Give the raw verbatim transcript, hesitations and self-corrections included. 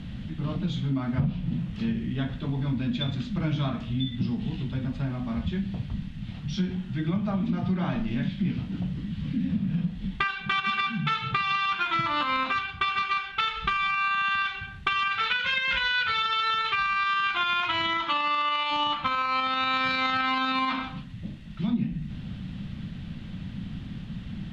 która też wymaga, jak to mówią dęciacy, sprężarki w brzuchu, tutaj na całym aparacie. Czy wyglądam naturalnie, jak śpiewam?